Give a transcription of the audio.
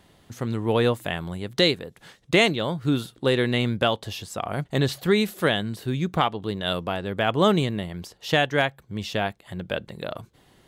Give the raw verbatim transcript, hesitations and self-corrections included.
from the royal family of David. Daniel, who's later named Belteshazzar, and his three friends who you probably know by their Babylonian names, Shadrach, Meshach, and Abednego.